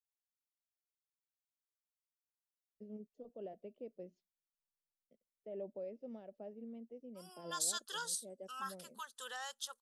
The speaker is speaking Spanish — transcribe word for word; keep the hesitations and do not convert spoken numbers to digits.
Es un chocolate que pues te lo puedes tomar fácilmente sin empalagarte, no Nosotros, sea ya más como que de, cultura de chocolate,